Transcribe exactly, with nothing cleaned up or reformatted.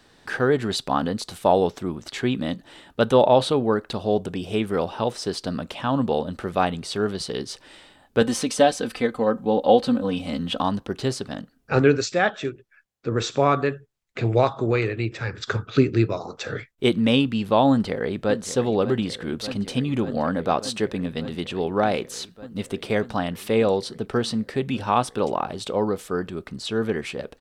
encourage respondents to follow through with treatment, but they'll also work to hold the behavioral health system accountable in providing services. But the success of CareCourt will ultimately hinge on the participant. Under the statute, the respondent can walk away at any time. It's completely voluntary. It may be voluntary, but voluntary, civil liberties voluntary, groups voluntary, continue to voluntary, warn about voluntary, stripping of individual voluntary, rights. Voluntary, if the care plan fails, the person could be hospitalized or referred to a conservatorship.